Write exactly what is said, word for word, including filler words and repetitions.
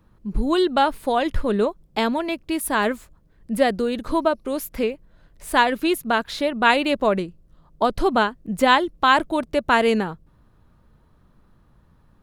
ভুল বা ফল্ট হল এমন একটি সার্ভ, যা দৈর্ঘ্য বা প্রস্থে সার্ভিস বাক্সের বাইরে পড়ে, অথবা জাল পার করতে পারে না।